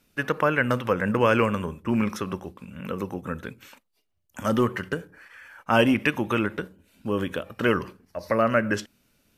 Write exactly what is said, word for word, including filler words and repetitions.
ആദ്യത്തെ പാൽ രണ്ടാമത്തെ പാൽ രണ്ട് പാലും ആണെന്ന് തോന്നുന്നു. To മിൽക്സ് of the cook of the coconut thing. അതും ഇട്ടിട്ട് അരിയിട്ട് കുക്കറിലിട്ട് വേവിക്കുക. അത്രയേ ഉള്ളൂ. അപ്പോഴാണ് അഡ്ജസ്റ്റ്